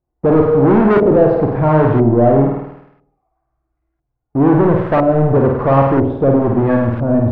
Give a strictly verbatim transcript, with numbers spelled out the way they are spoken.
But if we look at eschatology right, we're going to find that a proper study of the end times